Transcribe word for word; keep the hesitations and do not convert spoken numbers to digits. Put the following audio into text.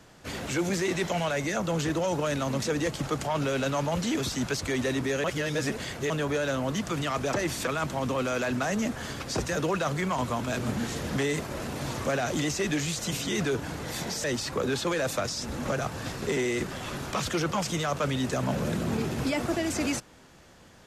Je vous ai aidé pendant la guerre, donc j'ai droit au Groenland. Donc ça veut dire qu'il peut prendre le, la Normandie aussi, parce qu'il a libéré. Et on est libéré la Normandie, il peut venir à Berlin et faire l'un prendre l'Allemagne. C'était un drôle d'argument quand même. Mais voilà, il essaye de justifier, de quoi, de sauver la face. Voilà. Et parce que je pense qu'il n'ira pas militairement. Ouais,